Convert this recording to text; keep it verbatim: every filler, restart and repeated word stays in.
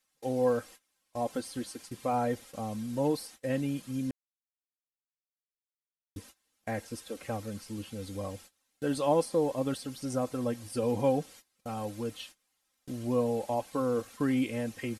or Office three sixty-five. Um, most any email access to a calendaring solution as well. There's also other services out there like Zoho, uh, which will offer free and paid